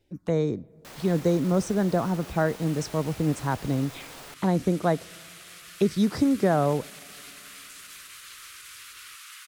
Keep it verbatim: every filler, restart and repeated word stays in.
They, you know, they, most of them don't have a part in this horrible thing that's happening. And I think, like, if you can go